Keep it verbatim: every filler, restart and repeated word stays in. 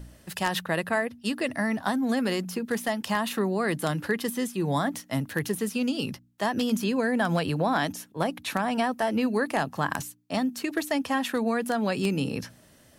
Cash credit card, you can earn unlimited two percent cash rewards on purchases you want and purchases you need. That means you earn on what you want, like trying out that new workout class, and two percent cash rewards on what you need.